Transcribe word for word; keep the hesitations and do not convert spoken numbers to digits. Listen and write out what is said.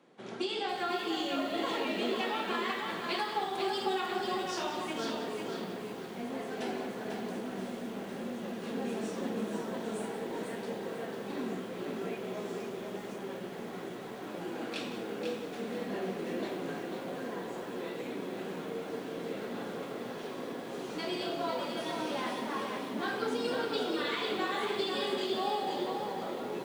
Bill, ano, Bill? Bill ka naman. Ito po, hindi ko lang po yung song sa show. Narinig po, narinig po yan. Ma'am, gusto niyo